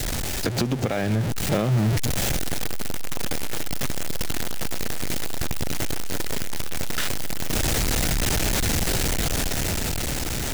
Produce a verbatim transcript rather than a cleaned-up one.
É tudo praia, né? Aham. Uhum.